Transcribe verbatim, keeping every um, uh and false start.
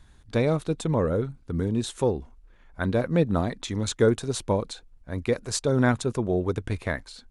Day after tomorrow the moon is full, and at midnight you must go to the spot and get the stone out of the wall with a pickaxe.